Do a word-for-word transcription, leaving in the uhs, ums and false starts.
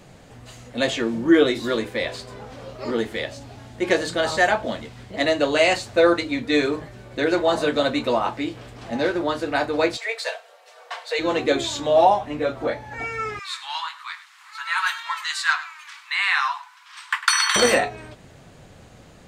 unless you're really, really fast, really fast, because it's going to set up on you. And then the last third that you do, they're the ones that are going to be gloppy, and they're the ones that are going to have the white streaks in them. So you want to go small and go quick. Small and quick. So now I've warmed this up. Now, look at that.